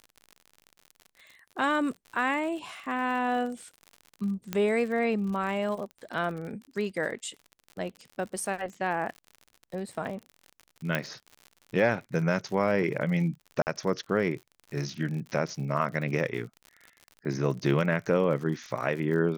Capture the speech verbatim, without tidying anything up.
Um, I have very, very mild um regurg, like, but besides that, it was fine. Nice. Yeah, then that's why, I mean, that's what's great, is you're that's not going to get you, because they'll do an echo every five years